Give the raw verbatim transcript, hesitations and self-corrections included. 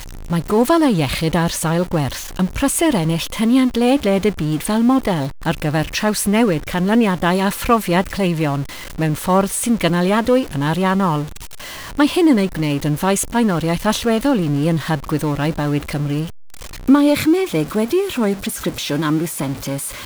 Mae gofal a iechyd ar sail gwerth yn prysur ennill tyniant ledled y byd fel model ar gyfer trawsnewid canlyniadau a phrofiad cleifion mewn ffordd sy'n gynaliadwy yn ariannol. Mae hyn yn ei gwneud yn faes blaenoriaeth allweddol i ni yn hyb gwyddorau bywyd Cymru. Mae eich meddyg wedi rhoi presgripsiwn am Lucentis